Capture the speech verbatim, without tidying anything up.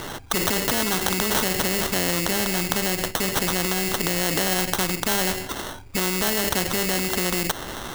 kutetea makumbusho ya taifa ya Uganda mpaka kituo cha zamani cha daladala Kampala na umbali wa takriban kilomita